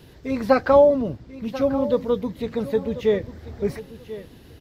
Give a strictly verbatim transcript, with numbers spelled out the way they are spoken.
Exact ca omul. Nici omul de producție când se duce